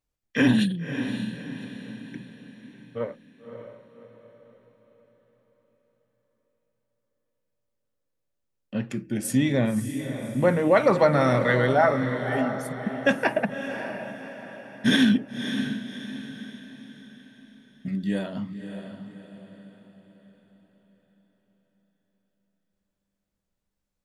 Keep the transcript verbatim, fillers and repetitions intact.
A que te sigan. Bueno, igual los van a revelar, ¿no? Ellos. Ya.